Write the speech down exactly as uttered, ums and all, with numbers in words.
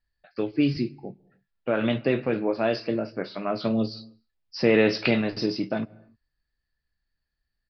tu físico. Realmente, pues vos sabes que las personas somos seres que necesitan